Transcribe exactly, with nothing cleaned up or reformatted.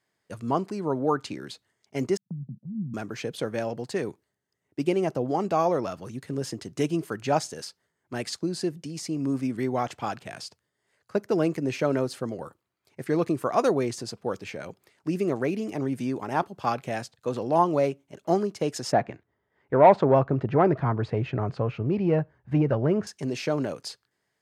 of monthly reward tiers, and discount memberships are available too. Beginning at the one dollar level, you can listen to Digging for Justice, my exclusive D C movie rewatch podcast. Click the link in the show notes for more. If you're looking for other ways to support the show, leaving a rating and review on Apple Podcast goes a long way and only takes a second. You're also welcome to join the conversation on social media via the links in the show notes.